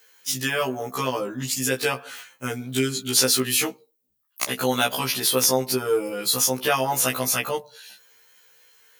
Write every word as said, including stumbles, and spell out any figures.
décideur ou encore euh, l'utilisateur euh, de, de sa solution. Et quand on approche les soixante, euh, soixante quarante, cinquante cinquante,